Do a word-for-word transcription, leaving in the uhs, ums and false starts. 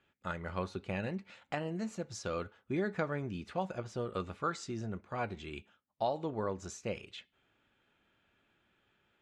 I'm your host, Lucannon, and in this episode, we are covering the twelfth episode of the first season of Prodigy, All the World's a Stage.